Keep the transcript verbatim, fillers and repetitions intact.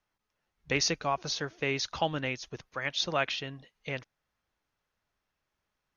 Basic officer phase culminates with branch selection and